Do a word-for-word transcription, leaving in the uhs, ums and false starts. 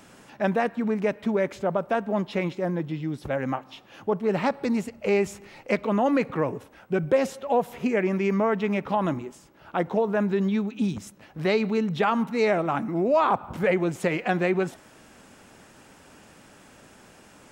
And that you will get two extra, but that won't change the energy use very much. What will happen is, is economic growth. The best off here in the emerging economies, I call them the New East. They will jump the airline. Whop, they will say, and they will